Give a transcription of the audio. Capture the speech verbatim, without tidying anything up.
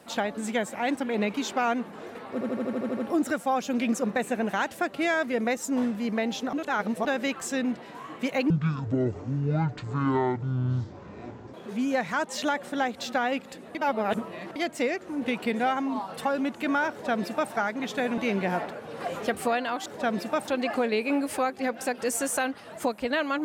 Schalten sich erst ein zum Energiesparen. Und, und, und, und unsere Forschung ging es um besseren Radverkehr. Wir messen, wie Menschen am Abend unterwegs sind, wie eng die überholt werden, wie ihr Herzschlag vielleicht steigt. Aber ich erzählt, die Kinder haben toll mitgemacht, haben super Fragen gestellt und Ideen gehabt. Ich habe vorhin auch haben super schon die Kollegin gefragt, ich habe gesagt, ist es dann vor Kindern manchmal